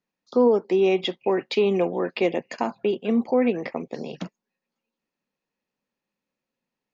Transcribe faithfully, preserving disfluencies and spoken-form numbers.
School at the age of fourteen to work at a coffee importing company.